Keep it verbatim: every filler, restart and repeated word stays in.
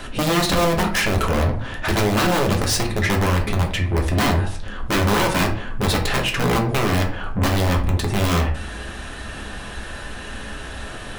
He used an induction coil, having none of the secondary wire connected with the earth, where rather was attached to a wire running up into the air.